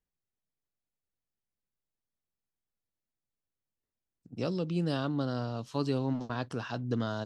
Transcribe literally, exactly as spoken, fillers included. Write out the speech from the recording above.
يلا بينا يا عم، انا فاضي اهو معاك لحد ما